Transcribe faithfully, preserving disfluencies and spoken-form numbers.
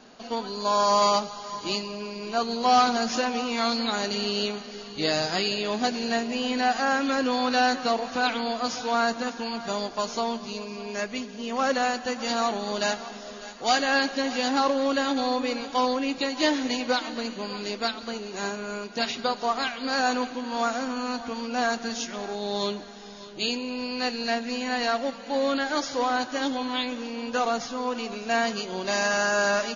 اللَّهَ إِنَّ اللَّهَ سَمِيعٌ عَلِيمٌ يَا أَيُّهَا الَّذِينَ آمَنُوا لَا تَرْفَعُوا أَصْوَاتَكُمْ فَوْقَ صَوْتِ النَّبِيِّ وَلَا تَجْهَرُوا لَهُ ولا تجهروا له بالقول كجهر بعضكم لبعض أن تحبط أعمالكم وأنتم لا تشعرون إن الذين يغضون أصواتهم عند رسول الله أولئك